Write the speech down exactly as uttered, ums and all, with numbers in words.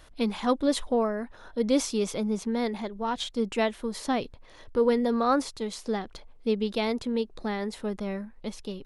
In helpless horror, Odysseus and his men had watched the dreadful sight, but when the monsters slept, they began to make plans for their escape.